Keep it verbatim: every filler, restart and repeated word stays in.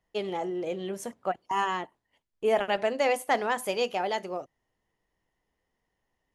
en, la- en el uso escolar. Y de repente ves esta nueva serie que habla tipo